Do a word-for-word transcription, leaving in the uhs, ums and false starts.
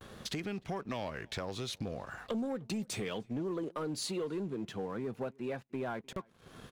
Stephen Portnoy tells us more. A more detailed, newly unsealed inventory of what the F B I took